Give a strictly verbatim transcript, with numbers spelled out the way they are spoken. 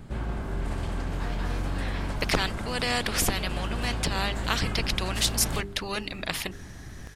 Bekannt wurde er durch seine monumentalen architektonischen Skulpturen im öffentlichen